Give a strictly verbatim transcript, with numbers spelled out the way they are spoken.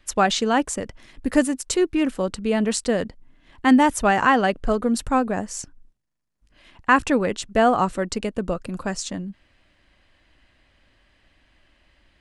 That's why she likes it, because it's too beautiful to be understood. And that's why I like Pilgrim's Progress." After which, Belle offered to get the book in question.